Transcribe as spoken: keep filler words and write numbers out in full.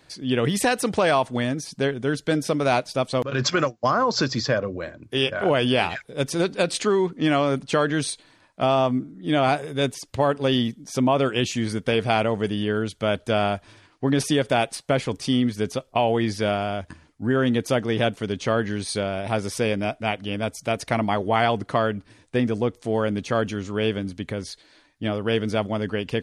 You know, he's had some playoff wins. There, there's been some of that stuff. So, but it's been a while since he's had a win. It, yeah. Well, yeah, that's that's true. You know, the Chargers. Um, you know, that's partly some other issues that they've had over the years. But uh, we're going to see if that special teams that's always uh, rearing its ugly head for the Chargers uh, has a say in that that game. That's that's kind of my wild card thing to look for in the Chargers Ravens, because you know the Ravens have one of the great kickers